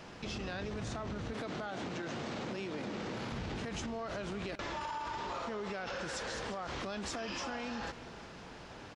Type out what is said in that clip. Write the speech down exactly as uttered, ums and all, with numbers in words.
Not even stopping to pick up passengers leaving. Catch more as we get. Here we got the six o'clock Glenside train.